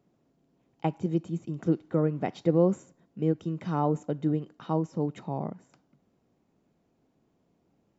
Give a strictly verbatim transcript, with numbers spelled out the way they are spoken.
Activities include growing vegetables, milking cows or doing household chores.